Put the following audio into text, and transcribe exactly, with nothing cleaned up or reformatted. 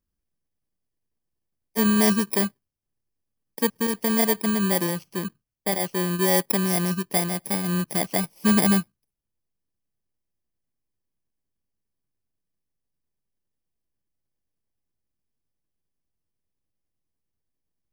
En México, se puede poner a recomendarlos tú para hacer un día de comida mexicana acá en mi casa.